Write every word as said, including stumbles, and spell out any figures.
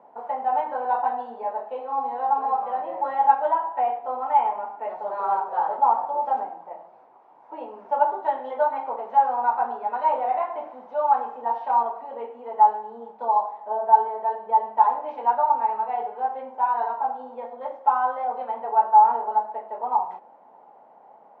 sostentamento della famiglia, perché i nonni avevano morti, erano in guerra, quell'aspetto non è un aspetto da, da no, assolutamente. Quindi, soprattutto nelle donne, ecco, che già avevano una famiglia, magari le ragazze più giovani si lasciavano più retire dal mito, eh, dal, dall'idealità, invece la donna che magari doveva pensare alla famiglia sulle spalle, ovviamente guardava anche quell'aspetto economico.